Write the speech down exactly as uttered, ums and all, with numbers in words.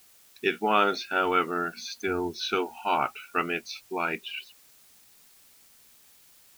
It was, however, still so hot from its flight.